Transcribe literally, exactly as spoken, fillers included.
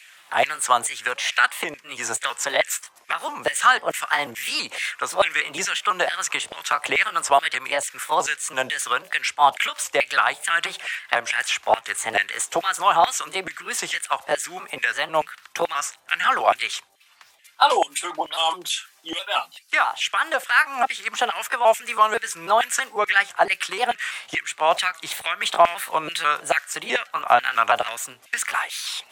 einundzwanzig wird stattfinden, hieß es dort zuletzt. Warum, weshalb und vor allem wie? Das wollen wir in dieser Stunde R S G Sport erklären, und zwar mit dem ersten Vorsitzenden des Röntgensportclubs, der gleichzeitig M Sch S Sportdezernent ist, Thomas Neuhaus, und den begrüße ich jetzt auch per Zoom in der Sendung. Thomas, ein Hallo an dich. Hallo und schönen guten Abend, lieber Bernd. Ja, spannende Fragen habe ich eben schon aufgeworfen, die wollen wir bis neunzehn Uhr gleich alle klären hier im Sporttag. Ich freue mich drauf und äh, sag zu dir und allen anderen da draußen bis gleich.